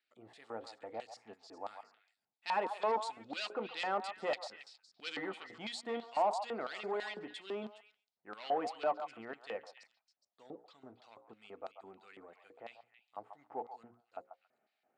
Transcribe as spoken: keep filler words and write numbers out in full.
in favor of the baguettes and the wine. Howdy, folks, and welcome down to Texas. Whether you're from Houston, Austin, or anywhere in between, you're always welcome here in Texas. Don't come and talk to me about doing dirty work, okay? I'm from Brooklyn.